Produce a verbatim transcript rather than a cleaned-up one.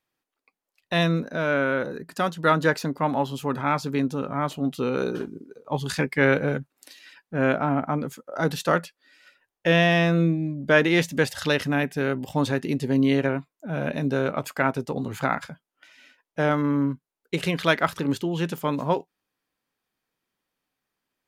En uh, Ketanji Brown Jackson kwam als een soort hazenwind, haashond, uh, als een gekke uh, uh, aan, uit de start. En bij de eerste beste gelegenheid uh, begon zij te interveneren uh, en de advocaten te ondervragen. Um, ik ging gelijk achter in mijn stoel zitten van... Ho,